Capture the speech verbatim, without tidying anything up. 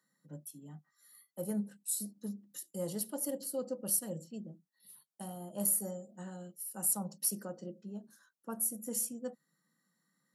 empatia, havendo, às vezes pode ser a pessoa o teu parceiro de vida. Uh, essa uh, ação de psicoterapia pode ser exercida